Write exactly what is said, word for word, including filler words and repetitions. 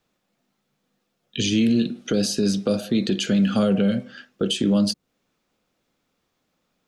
Gilles presses Buffy to train harder, but she wants